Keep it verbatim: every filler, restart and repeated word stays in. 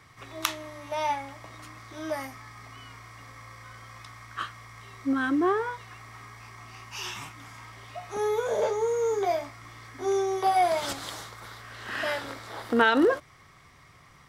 Mama? Mom?